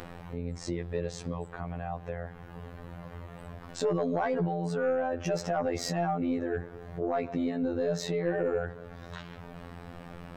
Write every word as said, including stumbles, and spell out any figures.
You can see a bit of smoke coming out there. So the lightables are uh, just how they sound, either like the end of this here, or